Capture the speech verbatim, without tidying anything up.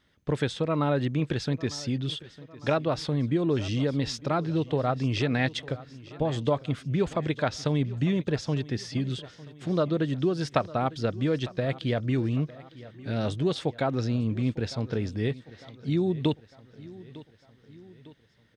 Professora na área de bioimpressão em tecidos, graduação em biologia, mestrado e doutorado em genética, pós-doc em biofabricação e bioimpressão de tecidos, fundadora de duas startups, a BioEdTech e a BioIn, as duas focadas em bioimpressão três D, e o doutor